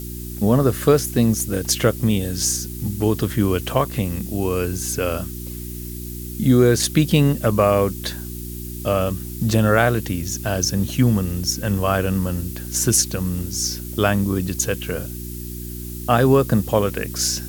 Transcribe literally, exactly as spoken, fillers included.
One of the first things that struck me as both of you were talking was uh, you were speaking about uh, generalities as in humans, environment, systems, language, et cetera. I work in politics,